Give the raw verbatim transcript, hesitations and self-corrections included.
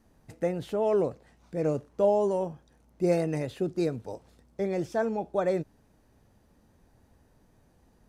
estén solos, pero todo tiene su tiempo. En el Salmo cuarenta,